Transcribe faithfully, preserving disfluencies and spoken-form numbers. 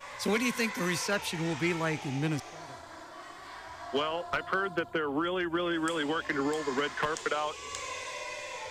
So what do you think the reception will be like in Minnesota? Well, I've heard that they're really, really, really working to roll the red carpet out